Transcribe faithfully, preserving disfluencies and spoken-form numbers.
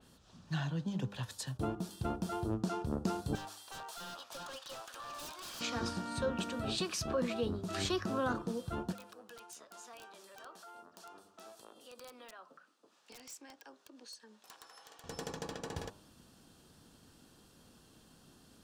Národní dopravce. Čas součtu všech zpoždění, všech vlaků v republice za jeden rok. Jeden rok. Měli jsme jet autobusem.